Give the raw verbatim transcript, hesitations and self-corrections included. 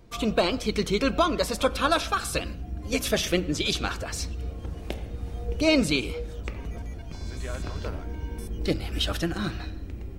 Den Bandtitel Titel Bong, das ist totaler Schwachsinn. Jetzt verschwinden Sie, ich mach das. Gehen Sie. Sind die alten Unterlagen? Den nehme ich auf den Arm.